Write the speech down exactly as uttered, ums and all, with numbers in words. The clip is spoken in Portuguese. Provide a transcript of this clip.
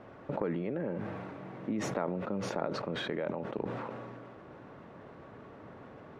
a colina e estavam cansados quando chegaram ao topo.